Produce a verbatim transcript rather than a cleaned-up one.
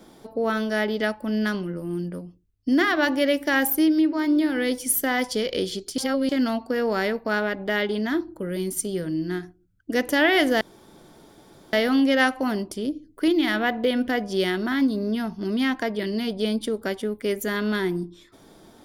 okuwangaalira ku Nnamulondo. Nnaabagereka asiimibwa nnyo olw'ekisa kye ekitiibwa n'okwewaayo kw'abadde alina ku lw'ensi yonna. Gatereza ayongerako nti Queen abadde mpagi y'amaanyi nnyo mu myaka gyonna egy'enkyukakyuka ez'amaanyi